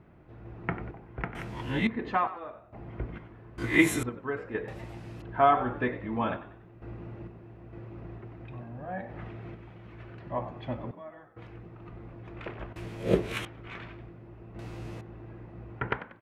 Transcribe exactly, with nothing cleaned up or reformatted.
Now you can chop up pieces of brisket however thick you want it. Alright, off the chunk of butter.